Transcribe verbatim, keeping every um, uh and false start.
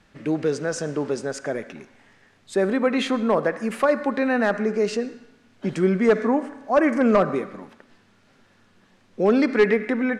do business and do business correctly. So everybody should know that if I put in an application, it will be approved or it will not be approved. Only predictability